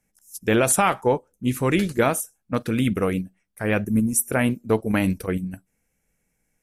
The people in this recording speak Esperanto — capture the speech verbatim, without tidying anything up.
De la sako mi forigas notlibrojn kaj administrajn dokumentojn.